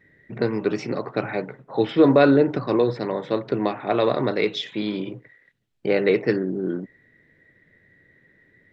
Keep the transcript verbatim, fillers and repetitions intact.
ده المدرسين اكتر حاجة، خصوصا بقى اللي انت خلاص انا وصلت لمرحلة بقى ما لقيتش فيه، يعني لقيت